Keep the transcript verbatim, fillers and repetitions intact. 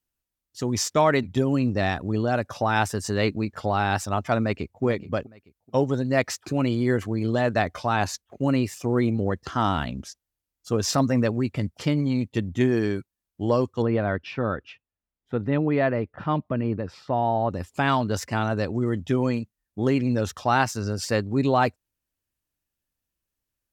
So we started doing that. We led a class. It's an eight week class, and I'll try to make it quick, but over the next twenty years, we led that class twenty-three more times. So it's something that we continue to do locally at our church. So then we had a company that saw, that found us kind of, that we were doing, leading those classes, and said, we'd like